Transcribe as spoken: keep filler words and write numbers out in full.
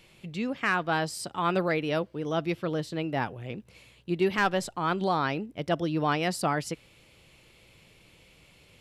You do have us on the radio. We love you for listening that way. You do have us online at W I S R.